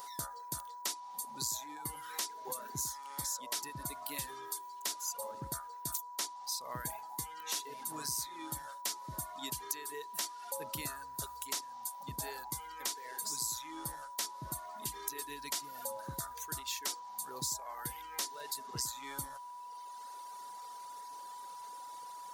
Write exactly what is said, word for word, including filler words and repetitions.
It was you, it was. You did it again. Sorry. Sorry. It was you. You did it again. Again. You did. Embarrassed. It was you. You did it again. I'm pretty sure. Real sorry. Allegedly. It was you.